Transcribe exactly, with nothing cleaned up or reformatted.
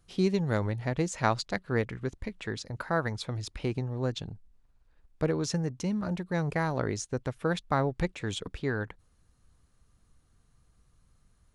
Heathen Roman had his house decorated with pictures and carvings from his pagan religion. But it was in the dim underground galleries that the first Bible pictures appeared.